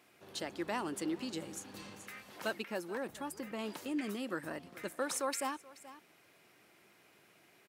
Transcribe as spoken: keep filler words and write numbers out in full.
check your balance in your P Js. But because we're a trusted bank in the neighborhood, the First Source app